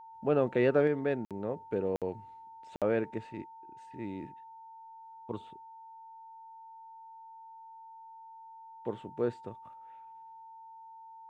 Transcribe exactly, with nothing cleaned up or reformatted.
Bueno, aunque allá también venden, ¿no? Pero saber que si, si, por, su- por supuesto.